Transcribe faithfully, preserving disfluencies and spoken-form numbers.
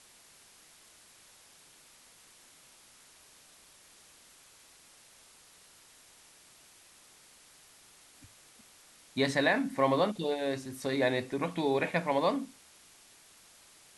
يا سلام، في رمضان ت- س- يعني رحتوا رحله في رمضان؟